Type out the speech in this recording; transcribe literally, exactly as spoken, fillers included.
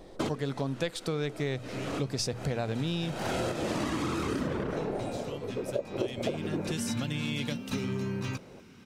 porque el contexto de que lo que se espera de mí.